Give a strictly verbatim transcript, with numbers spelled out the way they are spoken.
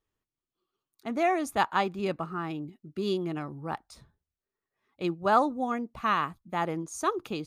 And there is the idea behind being in a rut, a well worn path that in some cases